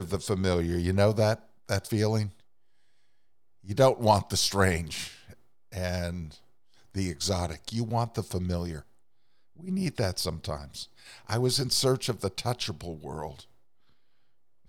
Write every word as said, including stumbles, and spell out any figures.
the familiar. You know that, that feeling? You don't want the strange and the exotic. You want the familiar. We need that sometimes. I was in search of the touchable world.